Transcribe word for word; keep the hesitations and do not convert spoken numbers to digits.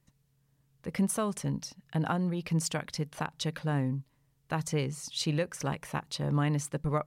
The consultant, an unreconstructed Thatcher clone, that is, she looks like Thatcher minus the